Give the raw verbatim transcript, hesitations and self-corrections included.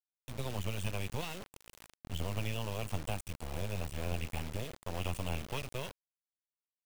como suele ser habitual, nos hemos venido a un lugar fantástico, ¿eh? De la ciudad de Alicante, como es la zona del puerto.